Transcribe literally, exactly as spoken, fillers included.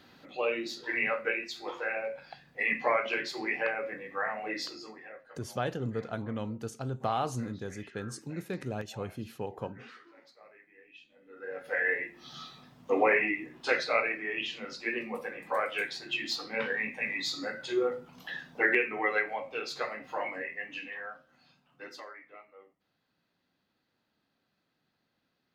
Place, any updates with that, any projects that we have, any ground leases that we have. Des Weiteren wird angenommen, dass alle Basen in der Sequenz ungefähr gleich häufig vorkommen. The way TxDOT Aviation is getting with any projects that you submit or anything you submit to it, they're getting to where they want this coming from an engineer that's already done the